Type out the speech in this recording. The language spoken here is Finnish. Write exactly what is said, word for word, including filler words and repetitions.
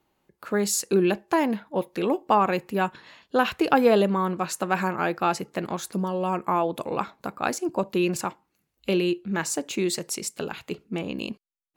Chris yllättäen otti loparit ja lähti ajelemaan vasta vähän aikaa sitten ostamallaan autolla takaisin kotiinsa, eli Massachusettsista lähti Maineen.